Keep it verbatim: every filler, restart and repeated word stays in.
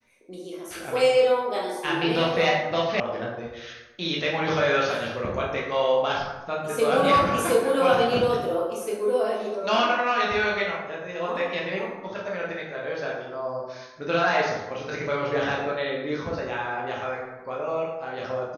Mis hijas se A mí, fueron, ganan su a mí doce, dinero. doce por delante. Y tengo un hijo de dos años, con lo cual tengo Y bastante todavía seguro, y seguro va a venir por, otro, y seguro va a venir No, no, otro, no, no, ya te digo que no. Ya te digo, te- y ¿no? encima mi ¿No? mujer también lo tiene claro, ¿eh? O sea, que no, no te lo da eso. Por suerte sí que podemos viajar con el hijo. O sea, ya ha viajado a Ecuador, ha viajado a